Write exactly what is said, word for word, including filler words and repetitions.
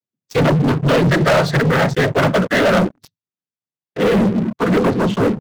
si no, no he intentado hacer una cierta parte de la eh, porque pues no soy